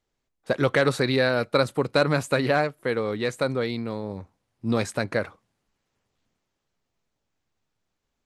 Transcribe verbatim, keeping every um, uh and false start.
O sea, lo caro sería transportarme hasta allá, pero ya estando ahí no, no es tan caro.